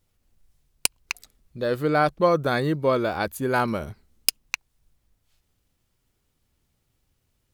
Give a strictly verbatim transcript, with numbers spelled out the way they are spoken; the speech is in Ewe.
Ɖevi la kpɔ dã yibɔ le ati la me.